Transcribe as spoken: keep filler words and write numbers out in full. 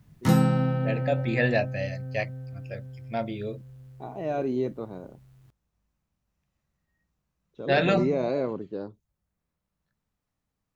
लड़का पिघल जाता है यार, क्या मतलब कितना भी हो। हाँ यार ये तो है। चलो चलो। बढ़िया है और क्या।